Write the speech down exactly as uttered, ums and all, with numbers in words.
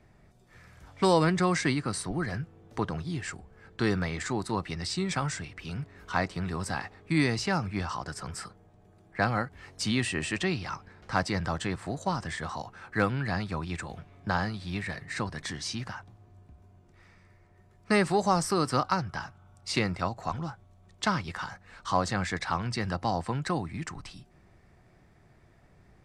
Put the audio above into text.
骆文周是一个俗人，不懂艺术，对美术作品的欣赏水平还停留在越像越好的层次。然而即使是这样，他见到这幅画的时候仍然有一种难以忍受的窒息感。那幅画色泽暗淡，线条狂乱，乍一看好像是常见的暴风骤雨主题。